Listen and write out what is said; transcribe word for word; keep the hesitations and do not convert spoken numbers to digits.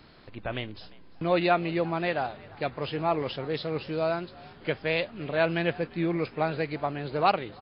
equipaments. No hi ha millor manera que aproximar els serveis als ciutadans que fer realment efectius els plans d'equipaments de barris.